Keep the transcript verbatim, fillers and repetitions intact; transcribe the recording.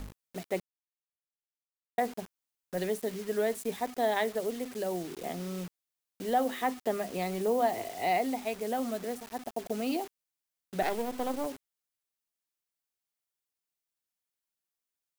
محتاج مدرسة المدرسة دي دلوقتي حتى عايزة اقولك لو يعني لو حتى ما- يعني اللي هو اقل حاجة لو مدرسة حتى حكومية بقى ليها طلبات.